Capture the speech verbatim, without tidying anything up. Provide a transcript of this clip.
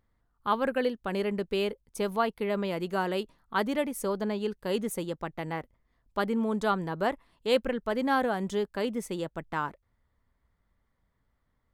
அவர்களில் பன்னிரண்டு பேர் செவ்வாய்க்கிழமை அதிகாலை அதிரடி சோதனையில் கைது செய்யப்பட்டனர், பதிமூன்றாம் நபர் ஏப்ரல் பதினாறு அன்று கைது செய்யப்பட்டார்.